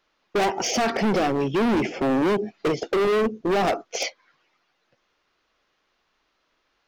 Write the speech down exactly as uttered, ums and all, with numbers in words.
That secondary uniform is all right.